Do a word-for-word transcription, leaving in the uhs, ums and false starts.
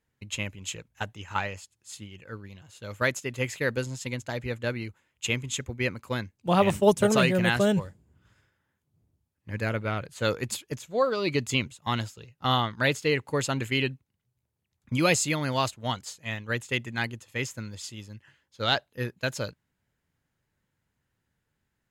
championship at the highest seed arena. So if Wright State takes care of business against I P F W, championship will be at McLean. We'll have and a full tournament here in McLean. No doubt about it. So it's it's four really good teams, honestly. Um, Wright State, of course, undefeated. U I C only lost once, and Wright State did not get to face them this season. So that that's a